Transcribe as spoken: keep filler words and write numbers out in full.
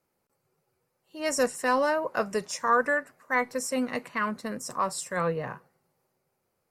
He is a Fellow of the Chartered Practising Accountants Australia.